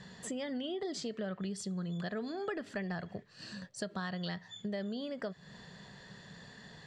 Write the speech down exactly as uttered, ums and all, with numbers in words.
ஏன் நீடல் ஷேப்பில் வரக்கூடிய சிங்கோனியம் ரொம்ப டிஃப்ரெண்ட்டாக இருக்கும். ஸோ பாருங்களேன், இந்த மீனுக்கு